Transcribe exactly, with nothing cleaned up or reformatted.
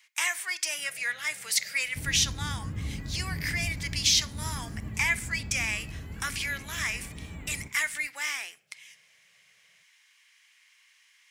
Every day of your life was created for shalom. You were created to be shalom every day of your life in every way.